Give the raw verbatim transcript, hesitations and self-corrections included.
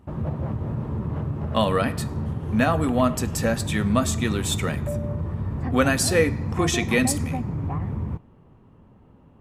All right, now we want to test your muscular strength. When I say push against me,